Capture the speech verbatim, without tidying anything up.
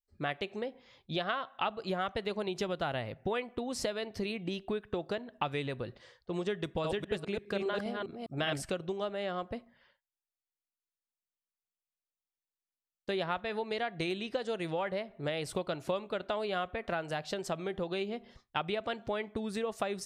मैटिक में। यहाँ अब यहाँ पे देखो नीचे बता रहा है point two seven three D quick token available, तो मुझे डिपॉजिट पे क्लिक करना है, मैक्स कर दूंगा मैं यहाँ पे। तो यहाँ पे वो मेरा डेली का जो रिवॉर्ड है मैं इसको कंफर्म करता हूँ, यहाँ पे ट्रांजैक्शन सबमिट हो गई है। अभी अपन पॉइंट टू जीरो फाइव